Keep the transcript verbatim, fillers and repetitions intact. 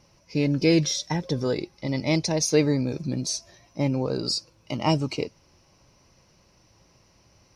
He engaged actively in anti-slavery movements and was an advocate.